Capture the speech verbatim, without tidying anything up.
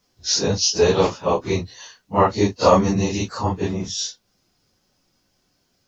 instead of helping market-dominated companies.